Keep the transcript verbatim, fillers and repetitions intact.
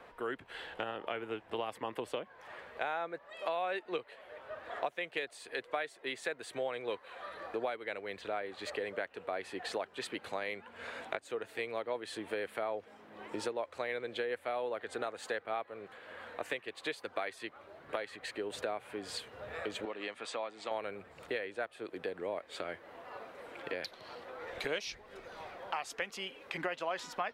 group uh, over the, the last month or so? Um, I look. I think it's it's basically, he said this morning, look, the way we're going to win today is just getting back to basics, like just be clean, that sort of thing. Like obviously V F L is a lot cleaner than G F L, like it's another step up, and I think it's just the basic basic skill stuff is is what he emphasises on, and yeah, he's absolutely dead right. So yeah. Kirsch. Uh, Spency, congratulations, mate.